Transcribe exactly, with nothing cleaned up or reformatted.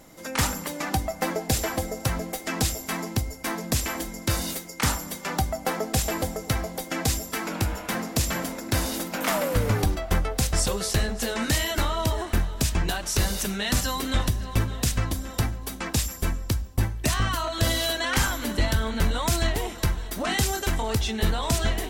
Fortunate only